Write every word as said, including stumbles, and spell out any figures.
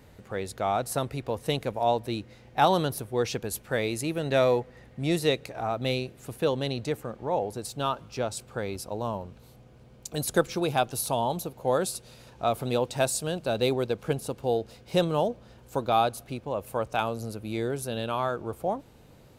Praise God. Some people think of all the elements of worship as praise, even though music uh, may fulfill many different roles. It's not just praise alone. In Scripture we have the Psalms, of course, uh, from the Old Testament. Uh, they were the principal hymnal for God's people uh, for thousands of years. And in our Reform